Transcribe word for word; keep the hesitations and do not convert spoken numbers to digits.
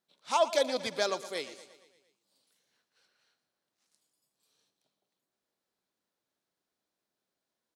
How can you develop faith?